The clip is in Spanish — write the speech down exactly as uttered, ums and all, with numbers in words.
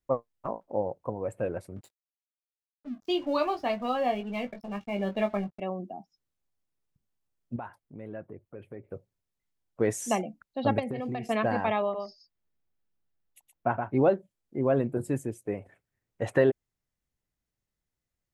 ¿no? ¿O cómo va a estar el asunto? Sí, juguemos al juego de adivinar el personaje del otro con las preguntas. Va, me late, perfecto. Pues, Dale, yo ya cuando pensé en estés un personaje lista, para vos. va, igual, igual, entonces, este, está el